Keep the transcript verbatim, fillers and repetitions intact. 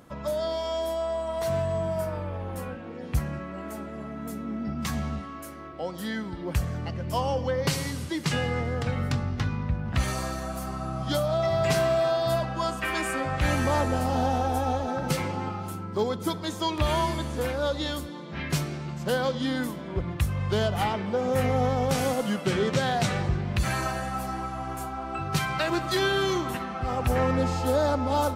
On you, I can always depend. You're what's missing in my life. Though it took me so long to tell you, tell you that I love you, baby. And with you, I wanna share my